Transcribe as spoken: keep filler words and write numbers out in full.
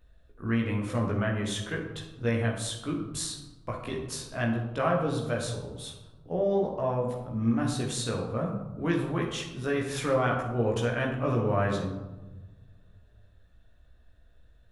Reading from the manuscript, they have scoops, buckets, and divers vessels, all of massive silver, with which they throw out water and otherwise